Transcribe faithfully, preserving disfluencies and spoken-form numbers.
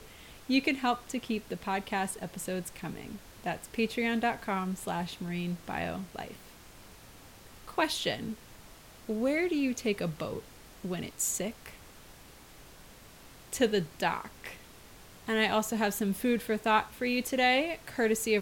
You can help to keep the podcast episodes coming. That's patreon.com slash marine bio life. Question: where do you take a boat when it's sick? To the dock. And I also have some food for thought for you today, courtesy of